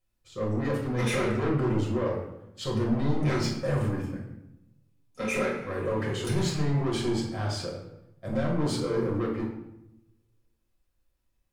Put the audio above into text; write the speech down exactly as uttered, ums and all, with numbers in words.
So we have to make That's sure right. they're good as well. So the name yeah. is everything. That's right. Right, okay, so his name was his asset. And that was a, a reputation.